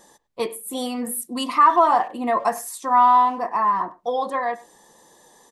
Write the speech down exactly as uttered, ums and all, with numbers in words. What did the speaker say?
It seems we have a, you know, a strong, uh, older